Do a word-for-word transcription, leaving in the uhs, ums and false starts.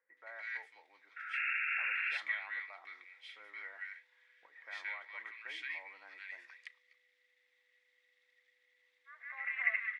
be barefoot, but we'll just have a scan around the band for uh, what it sounds like on retrieve more than anything.